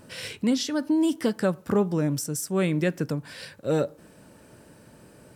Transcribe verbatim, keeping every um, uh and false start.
I nećeš imati nikakav problem sa svojim djetetom. Uh,